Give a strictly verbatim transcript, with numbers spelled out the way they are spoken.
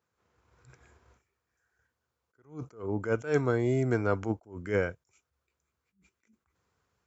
круто угадай мое имя на букву г